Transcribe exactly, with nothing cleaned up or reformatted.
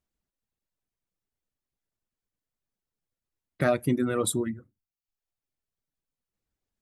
Cada quien tiene lo suyo.